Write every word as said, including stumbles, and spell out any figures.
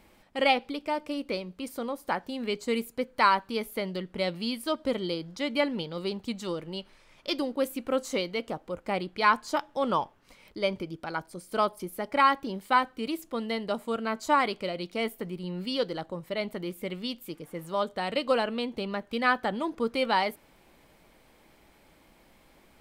Replica che i tempi sono stati invece rispettati, essendo il preavviso per legge di almeno venti giorni, e dunque si procede che a Porcari piaccia o no. L'ente di Palazzo Strozzi Sacrati, infatti, rispondendo a Fornaciari che la richiesta di rinvio della conferenza dei servizi che si è svolta regolarmente in mattinata non poteva essere